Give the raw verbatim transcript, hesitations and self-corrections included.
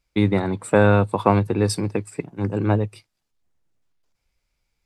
أكيد يعني كفاية فخامة الاسم تكفي يعني ده الملكي.